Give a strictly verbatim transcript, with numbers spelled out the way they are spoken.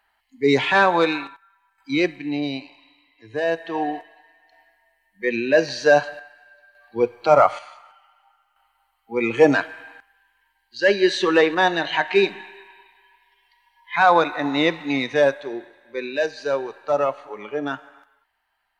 بيحاول يبني ذاته باللذة والترف والغنى، زي سليمان الحكيم حاول أن يبني ذاته باللذة والترف والغنى،